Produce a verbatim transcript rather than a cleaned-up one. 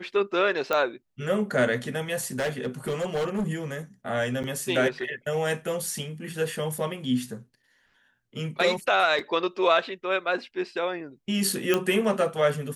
instantânea, sabe? Não, cara, aqui na minha cidade, é porque eu não moro no Rio, né? Aí na minha Sim, eu cidade sei. não é tão simples de achar um flamenguista. Então, Aí tá, e quando tu acha, então é mais especial ainda. isso, e eu tenho uma tatuagem do